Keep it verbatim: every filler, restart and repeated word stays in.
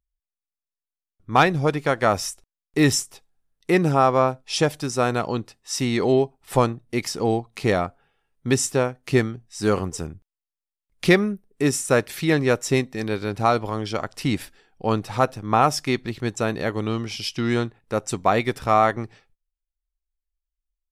Mein heutiger Gast ist Inhaber, Chefdesigner und C E O von X O Care, Mister Kim Sörensen. Kim ist seit vielen Jahrzehnten in der Dentalbranche aktiv und hat maßgeblich mit seinen ergonomischen Stühlen dazu beigetragen,